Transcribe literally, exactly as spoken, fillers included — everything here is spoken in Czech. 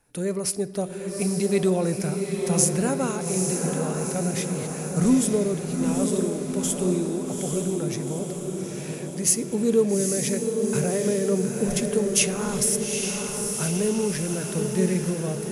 To je vlastně ta individualita, ta zdravá individualita našich různorodých názorů, postojů a pohledů na život, kdy si uvědomujeme, že hrajeme jenom určitou část a nemůžeme to dirigovat